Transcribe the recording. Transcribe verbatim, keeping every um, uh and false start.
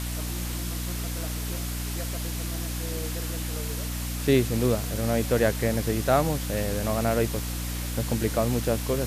Sí, sin duda, era una victoria que necesitábamos, eh, de no ganar hoy pues nos complicamos muchas cosas.